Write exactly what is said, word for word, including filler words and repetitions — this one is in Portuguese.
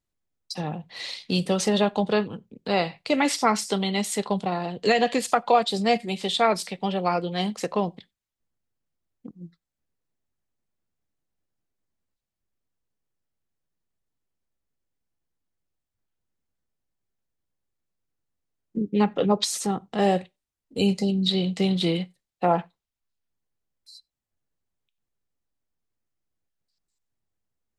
Tá. Então você já compra. É, que é mais fácil também, né? Se você comprar. É daqueles pacotes, né? Que vem fechados, que é congelado, né? Que você compra. Na, na opção. É, entendi, entendi. Tá.